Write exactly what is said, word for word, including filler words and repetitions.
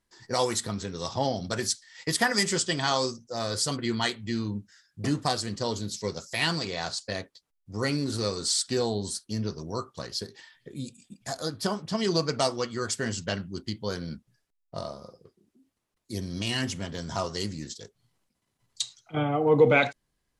it always comes into the home. But it's it's kind of interesting how uh, somebody who might do do positive intelligence for the family aspect brings those skills into the workplace. Uh, tell, tell me a little bit about what your experience has been with people in uh, in management and how they've used it. Uh, we'll go back